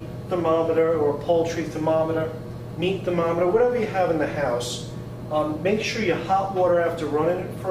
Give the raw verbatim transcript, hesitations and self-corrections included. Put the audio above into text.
thermometer or a poultry thermometer, meat thermometer, whatever you have in the house. Um, make sure you hot water after running it for